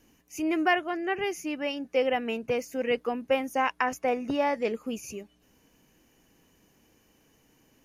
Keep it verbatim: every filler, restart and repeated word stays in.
Sin embargo, no recibe íntegramente su recompensa hasta el día del juicio.